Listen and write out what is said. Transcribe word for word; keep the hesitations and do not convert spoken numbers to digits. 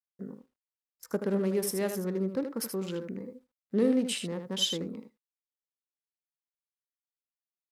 ну, с которым ее связывали не только служебные, но и личные отношения.